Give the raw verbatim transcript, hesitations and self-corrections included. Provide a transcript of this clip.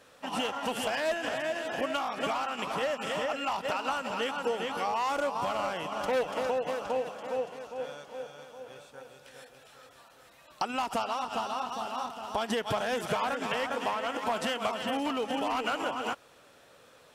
तुफैल गुनाहगारन के अल्लाह ताला नेकोकार बनाए थो। अल्लाह ताला पंजे परहेजगारन नेक मानन पंजे मकबूल मानन।